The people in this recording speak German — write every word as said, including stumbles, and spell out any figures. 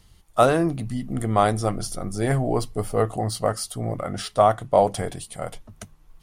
Allen Gebieten gemeinsam ist ein sehr hohes Bevölkerungswachstum und eine starke Bautätigkeit.